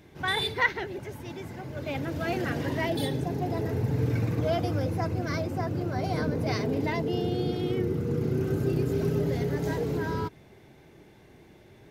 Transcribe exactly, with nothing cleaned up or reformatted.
हामी चाहिँ सिरिजको फोटो हेर्न गयौँ। हाम्रो गाइडहरू सबैजना रेडी भइसक्यौँ, आइसक्यौँ है। अब चाहिँ हामी लाग्यौँ सिरिजको फोटो हेर्न जान्छ।